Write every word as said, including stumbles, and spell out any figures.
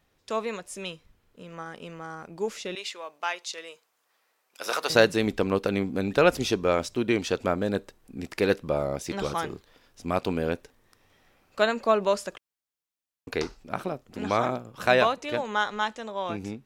טוב עם עצמי, עם, ה, עם הגוף שלי שהוא הבית שלי. אז איך את עושה את זה עם מתאמנות? אני, אני מתאר לעצמי שבסטודיו שאת מאמנת נתקלת בסיטואציה נכון. הזאת. אז מה את אומרת? קודם כל בואו סתכלו. אוקיי, אחלה. דוגמה נכון. חיה. בואו תראו כן? מה, מה אתן רואות. Mm-hmm.